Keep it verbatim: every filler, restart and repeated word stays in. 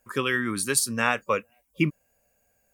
killer, he was this and that, but he